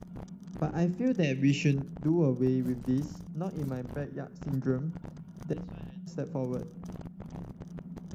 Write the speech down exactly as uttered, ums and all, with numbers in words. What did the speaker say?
But I feel that we should do away with this not in my backyard syndrome. That's why I step forward.